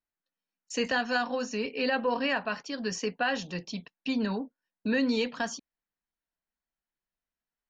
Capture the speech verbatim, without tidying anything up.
C'est un vin rosé élaboré à partir de cépages de type pinot, meunier principalement.